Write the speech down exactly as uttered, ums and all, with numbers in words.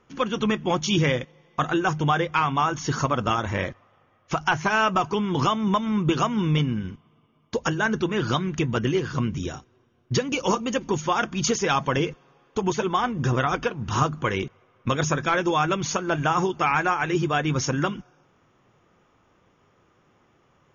पर जो तुम्हें पहुंची है और अल्लाह तुम्हारे आमाल से खबरदार है। फ़असाबकुम गम्मम बिगम्मिन, तो अल्लाह ने तुम्हें गम के बदले गम दिया। जंग ओहद में जब कुफ्फार पीछे से आ पड़े तो मुसलमान घबराकर भाग पड़े, मगर सरकार दो आलम सल्लल्लाहु तआला अलैहि वसल्लम